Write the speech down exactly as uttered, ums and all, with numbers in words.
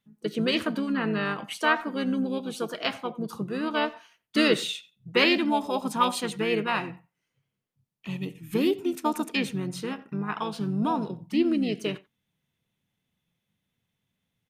Dat je mee gaat doen aan uh, obstakelrun, noem maar op. Dus dat er echt wat moet gebeuren. Dus, ben je er morgenochtend half zes, ben je erbij? En ik weet niet wat dat is, mensen. Maar als een man op die manier tegen